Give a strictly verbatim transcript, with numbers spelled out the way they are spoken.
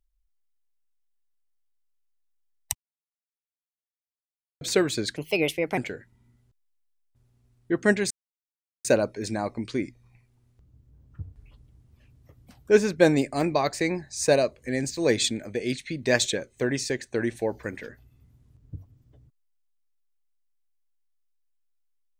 Services configures for your printer. Your printer setup is now complete. This has been the unboxing, setup, and installation of the H P DeskJet thirty-six thirty-four printer.